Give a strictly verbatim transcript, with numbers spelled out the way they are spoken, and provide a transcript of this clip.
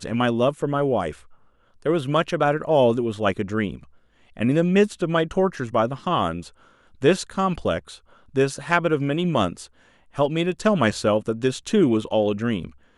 and my love for my wife, there was much about it all that was like a dream. And in the midst of my tortures by the Hans, this complex, this habit of many months, helped me to tell myself that this too was all a dream,